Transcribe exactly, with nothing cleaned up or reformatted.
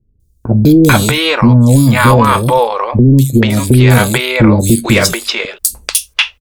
Abiro nyawa aboro bino pyera abiro wi abicel.